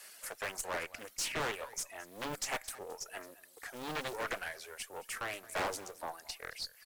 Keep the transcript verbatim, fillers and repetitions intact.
for things like materials and new tech tools and community organizers who will train thousands of volunteers.